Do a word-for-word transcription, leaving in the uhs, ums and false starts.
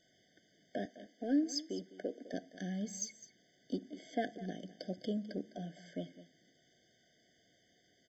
But once we broke the ice, it felt like talking to a friend.